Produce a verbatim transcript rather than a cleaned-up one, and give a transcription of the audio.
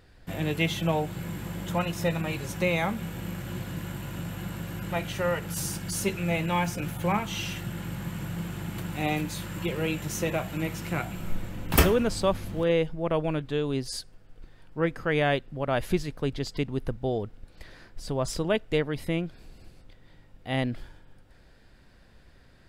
an additional twenty centimeters down. Make sure it's sitting there nice and flush, and get ready to set up the next cut. So in the software, what I want to do is recreate what I physically just did with the board. So I select everything and